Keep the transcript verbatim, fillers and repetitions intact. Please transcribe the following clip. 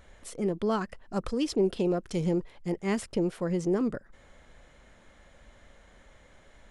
In a block, a policeman came up to him and asked him for his number.